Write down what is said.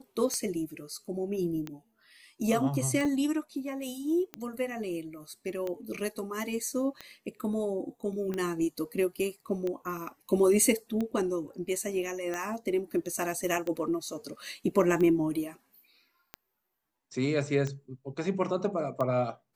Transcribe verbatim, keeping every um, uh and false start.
doce libros como mínimo. Y aunque sean libros que ya leí, volver a leerlos, pero retomar eso es como, como un hábito. Creo que es como, a, como dices tú, cuando empieza a llegar la edad, tenemos que empezar a hacer algo por nosotros y por la memoria. Sí, así es, porque es importante para, para,